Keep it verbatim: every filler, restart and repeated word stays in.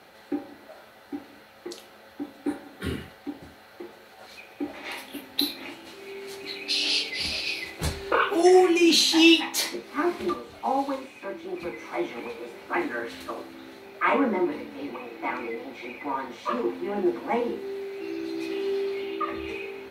Holy shit! Happy was always searching for treasure with his thunderstorms. I remember the day when he found an ancient bronze shield here in the glade.